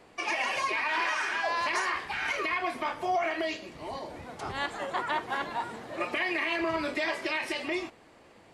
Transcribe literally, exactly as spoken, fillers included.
That was before the meeting. Oh. I banged the hammer on the desk and I said, meeting.